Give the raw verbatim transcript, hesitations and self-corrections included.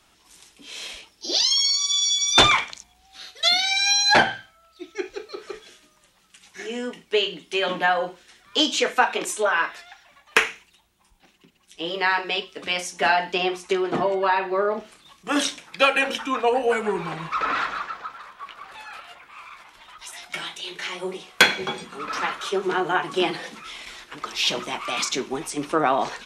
You big dildo. Eat your fucking slop. Ain't I make the best goddamn stew in the whole wide world? Best goddamn stew in the whole wide world, Mama. That's that goddamn coyote. I'm gonna try to kill my lot again. I'm gonna show that bastard once and for all